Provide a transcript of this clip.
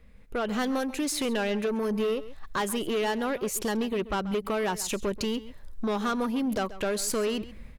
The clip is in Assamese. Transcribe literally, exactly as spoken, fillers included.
প্ৰধানমন্ত্ৰী শ্ৰী নৰেন্দ্ৰ মোদীয়ে আজি ইৰাণৰ ইছলামিক ৰিপাব্লিকৰ ৰাষ্ট্ৰপতি মহামহিম ডক্টৰ ছয়িদ